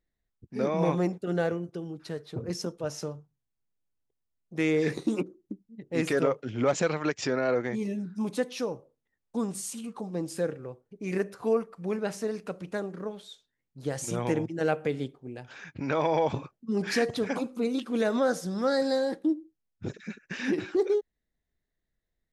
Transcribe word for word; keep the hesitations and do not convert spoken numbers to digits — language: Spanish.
No. Momento Naruto, muchacho. Eso pasó. De Y que lo, esto. lo hace reflexionar, ¿ok? Y el muchacho consigue convencerlo. Y Red Hulk vuelve a ser el Capitán Ross. Y así No, termina la película. no. Muchacho, qué película más mala.